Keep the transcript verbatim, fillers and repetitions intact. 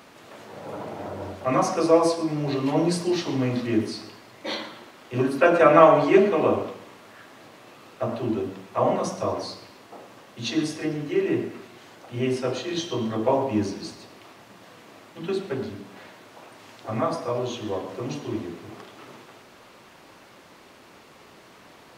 Она сказала своему мужу, но он не слушал моих лекций. И в результате она уехала оттуда, а он остался. И через три недели ей сообщили, что он пропал без вести. Ну, то есть погиб. Она осталась жива, потому что уехала.